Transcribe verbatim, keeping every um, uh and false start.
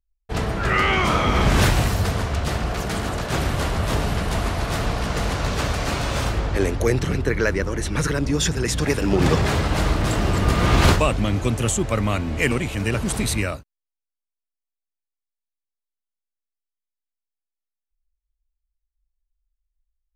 El encuentro entre gladiadores más grandioso de la historia del mundo. Batman contra Superman, el origen de la justicia.